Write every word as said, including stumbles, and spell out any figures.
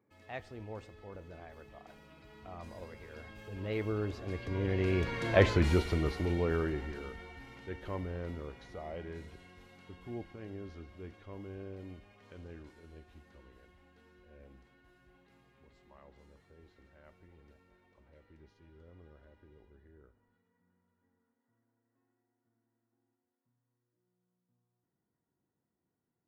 Actually more supportive than I ever thought um, over here. The neighbors and the community. Actually just in this little area here, they come in, they're excited. The cool thing is, is they come in and they, and they keep coming in. And with smiles on their face and happy, and I'm happy to see them and they're happy that we're here.